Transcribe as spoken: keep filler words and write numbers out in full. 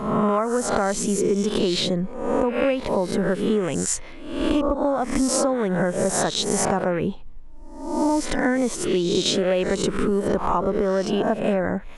Nor was Darcy's vindication, though grateful to her feelings, capable of consoling her for such discovery. Most earnestly did she labor to prove the probability of error,